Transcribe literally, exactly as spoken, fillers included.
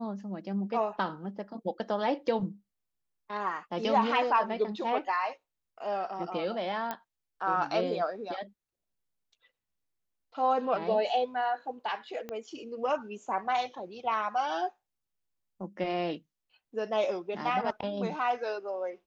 Ồ, xong rồi trong một cái Ờ, tầng nó sẽ có một cái toilet chung, à, là ý là chung hai với phòng mấy dùng căn chung một khác, cái. Ờ, ờ, kiểu ờ, kiểu vậy á. Ui ờ, em ghê, hiểu, em hiểu. chết. Thôi muộn rồi Đấy, em à, không tám chuyện với chị nữa vì sáng mai em phải đi làm á. ok. Giờ này ở Việt Bye Nam là bye cũng mười em. hai giờ rồi.